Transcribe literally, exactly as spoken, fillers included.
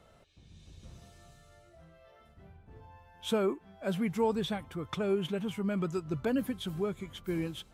So, as we draw this act to a close, let us remember that the benefits of work experience